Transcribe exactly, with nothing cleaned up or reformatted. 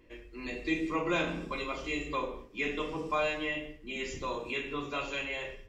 tych problemów, ponieważ nie jest to jedno podpalenie, nie jest to jedno zdarzenie,